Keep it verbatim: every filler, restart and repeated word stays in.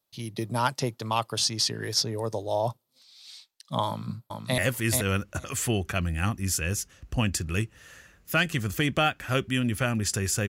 He did not take democracy seriously or the law. Um, um, Ev is there a four coming out, he says, pointedly. Thank you for the feedback. Hope you and your family stay safe.